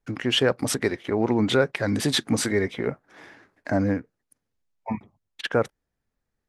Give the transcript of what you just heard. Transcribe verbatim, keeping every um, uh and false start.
Çünkü şey yapması gerekiyor. Vurulunca kendisi çıkması gerekiyor. Yani onu çıkart.